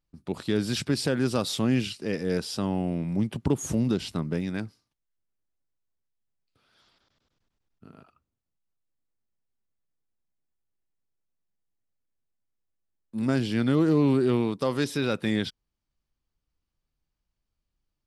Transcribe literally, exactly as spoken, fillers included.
Porque as especializações é, é, são muito profundas também, né? Imagino, eu, eu, eu- talvez você já tenha